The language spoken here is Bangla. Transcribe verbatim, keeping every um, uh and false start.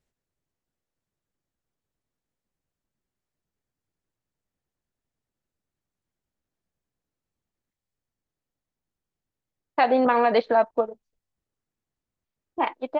স্বাধীন বাংলাদেশ লাভ করে। হ্যাঁ, এটা